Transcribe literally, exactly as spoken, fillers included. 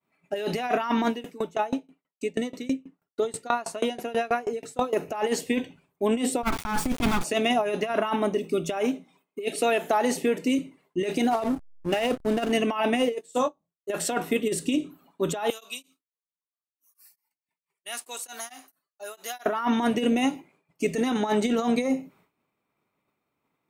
अयोध्या राम मंदिर की ऊंचाई कितनी थी? तो इसका सही आंसर हो जाएगा एक सौ इकतालीस फीट। उन्नीस सौ अट्ठासी के नक्शे में अयोध्या राम मंदिर की ऊंचाई एक सौ इकतालीस फीट थी, लेकिन अब नए पुनर्निर्माण में एक सौ इकसठ फीट इसकी ऊंचाई होगी। नेक्स्ट क्वेश्चन है, अयोध्या राम मंदिर में कितने मंजिल होंगे?